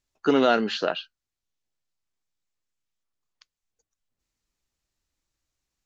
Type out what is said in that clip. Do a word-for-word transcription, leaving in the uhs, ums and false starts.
hakkını vermişler.